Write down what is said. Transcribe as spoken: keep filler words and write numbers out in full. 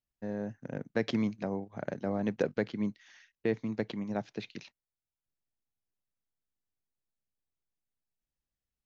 باك يمين، لو لو هنبدأ باك يمين، شايف مين باك يمين يلعب في التشكيل؟